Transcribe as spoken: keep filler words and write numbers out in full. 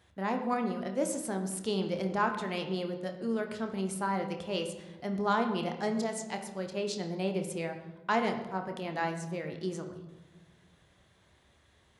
But I warn you, if this is some scheme to indoctrinate me with the Uller Company side of the case and blind me to unjust exploitation of the natives here, I don't propagandize very easily.